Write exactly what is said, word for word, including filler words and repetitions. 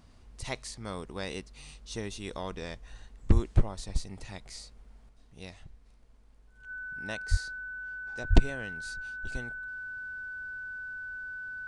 text mode, where it shows you all the boot process in text. Yeah. Next, the appearance. You can